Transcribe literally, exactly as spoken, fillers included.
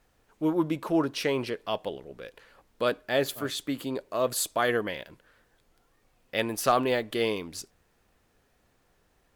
It would be cool to change it up a little bit. But as for right. speaking of Spider-Man and Insomniac Games,